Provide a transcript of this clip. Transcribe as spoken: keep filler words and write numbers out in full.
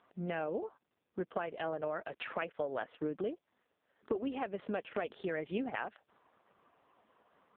"No," replied Eleanor, a trifle less rudely, "but we have as much right here as you have."